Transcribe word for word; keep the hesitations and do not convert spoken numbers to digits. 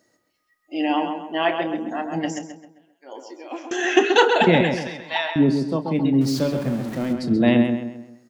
You know, now I can, I'm going to send bills, you know. Yeah, you're stopping the solar panels going to land